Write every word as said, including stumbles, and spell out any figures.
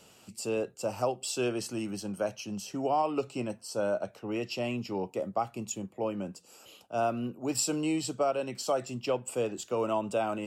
to, to help service leavers and veterans who are looking at uh, a career change or getting back into employment um, with some news about an exciting job fair that's going on down in